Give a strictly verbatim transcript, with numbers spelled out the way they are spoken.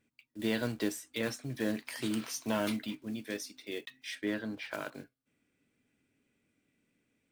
Während des Ersten Weltkriegs nahm die Universität schweren Schaden.